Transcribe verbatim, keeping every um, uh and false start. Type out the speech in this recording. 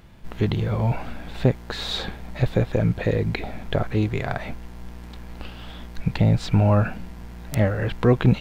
video fix ffmpeg.avi. Okay, some more errors. Broken